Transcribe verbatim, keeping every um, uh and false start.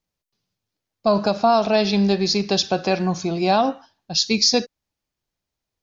Pel que fa al règim de visites paternofilial, es fixa